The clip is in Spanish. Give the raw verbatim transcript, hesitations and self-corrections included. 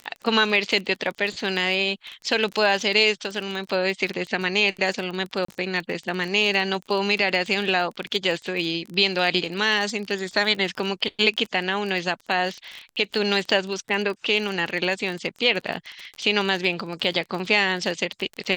como a merced de otra persona de solo puedo hacer esto, solo me puedo vestir de esta manera, solo me puedo peinar de esta manera, no puedo mirar hacia un lado porque ya estoy viendo a alguien más, entonces también es como que le quitan a uno esa paz que tú no estás buscando que en una relación se pierda, sino más bien como que haya confianza, certi-